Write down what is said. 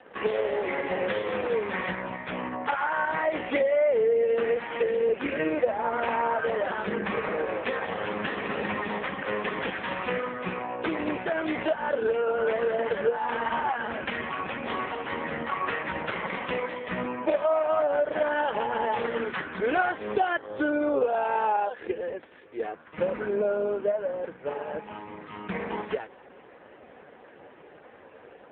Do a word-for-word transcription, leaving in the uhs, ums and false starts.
Hay que seguir adelante, intentarlo de verdad, borrar los tatuajes y hacerlo de verdad.